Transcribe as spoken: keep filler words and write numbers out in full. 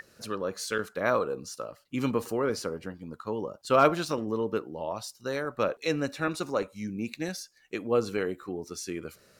were like surfed out and stuff, even before they started drinking the cola. So I was just a little bit lost there. But in the terms of like uniqueness, it was very cool to see the